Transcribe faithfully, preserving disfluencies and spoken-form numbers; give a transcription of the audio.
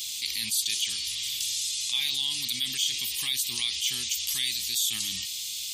and Stitcher. I, along with the membership of Christ the Rock Church, pray that this sermon